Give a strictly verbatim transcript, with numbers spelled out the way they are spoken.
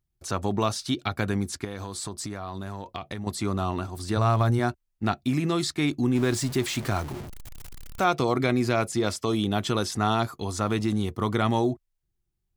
sa v oblasti akademického, sociálneho a emocionálneho vzdelávania na Illinoiskej univerzite v Chicagu. Táto organizácia stojí na čele snách o zavedenie programov,